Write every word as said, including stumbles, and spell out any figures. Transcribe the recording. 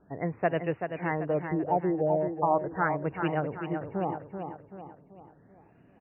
instead of just trying to be everywhere all the time, which we know we know can't.